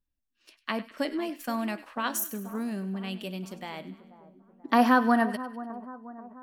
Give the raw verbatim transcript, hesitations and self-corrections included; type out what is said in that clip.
I put my phone across the room when I get into bed. I have one of the